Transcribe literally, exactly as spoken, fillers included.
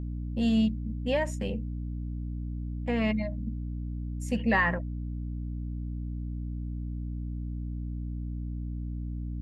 Y, y así. Eh, sí, claro.